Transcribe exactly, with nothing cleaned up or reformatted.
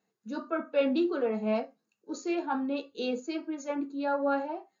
जो परपेंडिकुलर है उसे हमने ए से प्रेजेंट किया हुआ है